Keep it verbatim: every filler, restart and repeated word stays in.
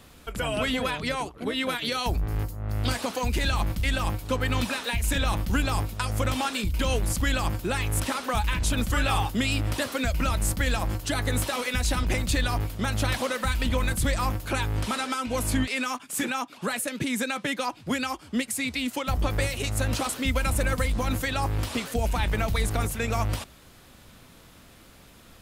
Where you at, yo? Where you at, yo? Microphone killer, illa, going on black like Silla, Rilla, out for the money, dough, squiller, lights, camera, action thriller, me, definite blood spiller, dragon stout in a champagne chiller, man try for the rap me on the Twitter, clap, man a man was too inner, sinner, rice and peas in a bigger winner, mix C D full up a bare hits and trust me when I said a rate one filler, big four five in a waist gunslinger.